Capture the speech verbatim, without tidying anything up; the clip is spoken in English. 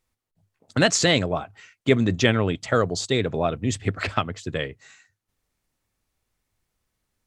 And that's saying a lot, given the generally terrible state of a lot of newspaper comics today.